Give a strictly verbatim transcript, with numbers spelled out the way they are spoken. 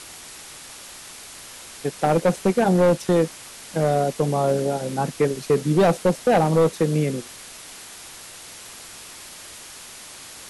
তার কাছ থেকে আমরা হচ্ছে আহ, তোমার আহ, নারকেল সে দিবে আস্তে আস্তে, আর আমরা হচ্ছে নিয়ে নিব।